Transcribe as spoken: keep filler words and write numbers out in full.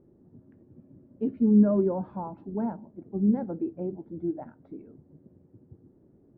If you know your heart well, it will never be able to do that to you.